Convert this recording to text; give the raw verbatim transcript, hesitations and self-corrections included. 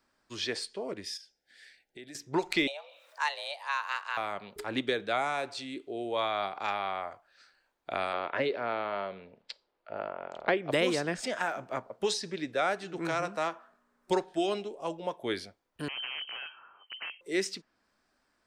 os gestores, eles bloqueiam ali a, a, a, a liberdade ou a, a, a, a, a, a ideia, a né? Sim, a, a, a possibilidade do uhum. cara estar tá propondo alguma coisa. Uhum. Este